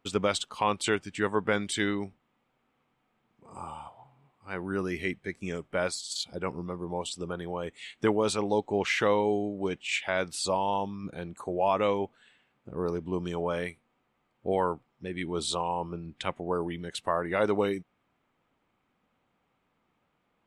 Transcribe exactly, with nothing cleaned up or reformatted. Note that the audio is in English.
was the best concert that you ever been to? Oh, I really hate picking out bests. I don't remember most of them anyway. There was a local show which had Zom and Kawato. That really blew me away. Or maybe it was Zom and Tupperware Remix Party. Either way,